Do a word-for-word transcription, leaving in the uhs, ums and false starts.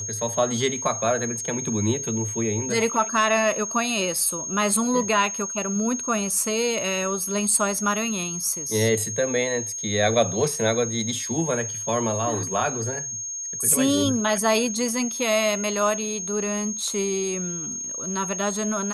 O pessoal fala de Jericoacoara, também diz que é muito bonito, eu não fui ainda. Jericoacoara eu conheço, mas um lugar que eu quero muito conhecer é os Lençóis É, Maranhenses. esse também, né? Diz que é água doce, né? Água de, de chuva, né? Que forma lá os lagos, né? É coisa mais Sim, linda. mas aí dizem que é melhor ir durante, hum, na verdade, é no-